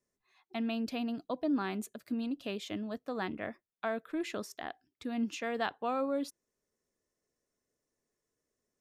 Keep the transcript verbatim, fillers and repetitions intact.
and maintaining open lines of communication with the lender are a crucial step to ensure that borrowers